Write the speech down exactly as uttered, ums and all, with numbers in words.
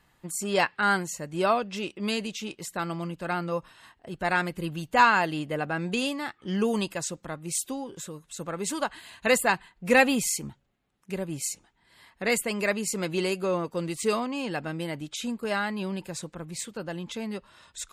Sia ANSA di oggi, medici stanno monitorando i parametri vitali della bambina, l'unica sopravvissu- sopravvissuta, resta gravissima, gravissima. Resta in gravissime, vi leggo, condizioni, la bambina di cinque anni, unica sopravvissuta dall'incendio